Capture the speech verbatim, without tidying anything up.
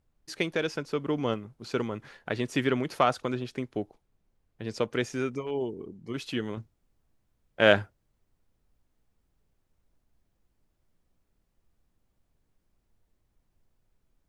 Isso que é interessante sobre o humano, o ser humano. A gente se vira muito fácil quando a gente tem pouco. A gente só precisa do, do estímulo. É,